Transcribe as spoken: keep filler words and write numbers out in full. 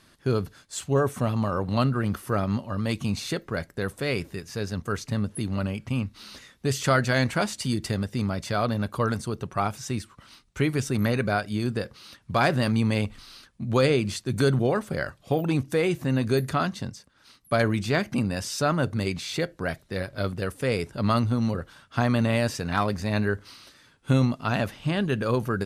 who have swerved from or are wandering from or making shipwreck their faith. It says in First Timothy one eighteen, "This charge I entrust to you, Timothy, my child, in accordance with the prophecies previously made about you, that by them you may wage the good warfare, holding faith in a good conscience. By rejecting this, some have made shipwreck of their faith, among whom were Hymenaeus and Alexander, whom I have handed over to